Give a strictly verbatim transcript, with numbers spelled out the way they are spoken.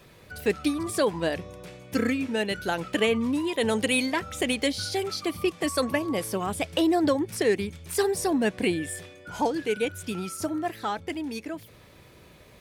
Für deinen Sommer. Drei Monate lang trainieren und relaxen in den schönsten Fitness- und Wellness-Oasen in und um Zürich zum Sommerpreis. Hol dir jetzt deine Sommerkarten im Migros.